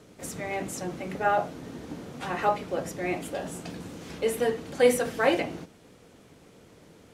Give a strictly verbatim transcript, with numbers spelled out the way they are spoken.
Experience and think about uh, how people experience this is the place of writing.